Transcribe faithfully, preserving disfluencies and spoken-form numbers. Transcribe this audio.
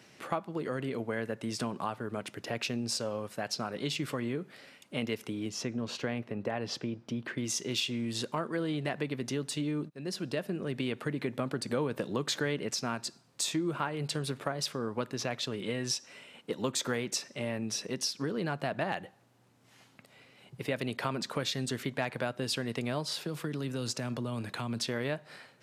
probably already aware that these don't offer much protection, so if that's not an issue for you, and if the signal strength and data speed decrease issues aren't really that big of a deal to you, then this would definitely be a pretty good bumper to go with. It looks great. It's not too high in terms of price for what this actually is. It looks great, and it's really not that bad. If you have any comments, questions, or feedback about this or anything else, feel free to leave those down below in the comments area.